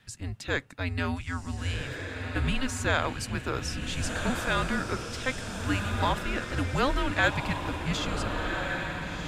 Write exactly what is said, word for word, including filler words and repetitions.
In tech, I know you're relieved. Amina Sao is with us. She's co-founder of Tech Lady Mafia and a well-known advocate of issues of